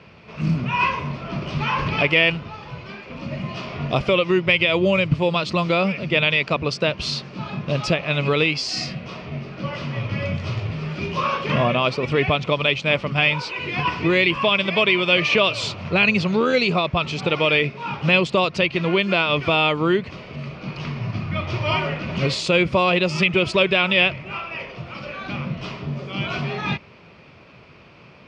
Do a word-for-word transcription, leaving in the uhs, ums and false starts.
Again, I feel that Rug may get a warning before much longer. Again, only a couple of steps, then take and then release. Oh, nice little three-punch combination there from Haynes. Really finding the body with those shots, landing some really hard punches to the body. And they'll start taking the wind out of uh, Rug. As so far, he doesn't seem to have slowed down yet.